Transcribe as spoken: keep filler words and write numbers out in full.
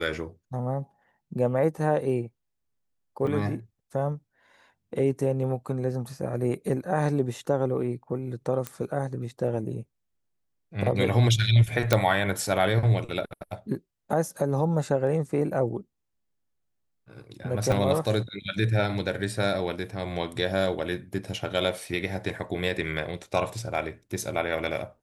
لا جو. تمام. جامعتها ايه؟ كل دي تمام. فاهم. ايه تاني ممكن لازم تسأل عليه؟ الاهل بيشتغلوا ايه؟ كل طرف في الاهل بيشتغل ايه؟ مم. طب اللي هم شغالين في حتة معينة تسأل عليهم ولا لا؟ اسأل هم شغالين في ايه الاول، يعني لكن مثلا ما ولنفترض اروحش. ان والدتها مدرسة او والدتها موجهة، والدتها شغالة في جهة حكومية ما، وانت تعرف تسأل عليه تسأل عليها ولا لا؟